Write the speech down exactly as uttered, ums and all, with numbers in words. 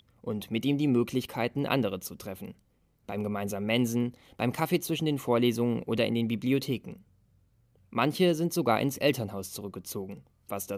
und mit ihm die Möglichkeiten, andere zu treffen. Beim gemeinsamen Mensen, beim Kaffee zwischen den Vorlesungen oder in den Bibliotheken. Manche sind sogar ins Elternhaus zurückgezogen, was das